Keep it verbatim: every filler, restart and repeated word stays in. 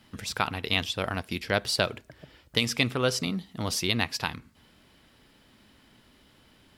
and for Scott and I to answer on a future episode. Thanks again for listening, and we'll see you next time.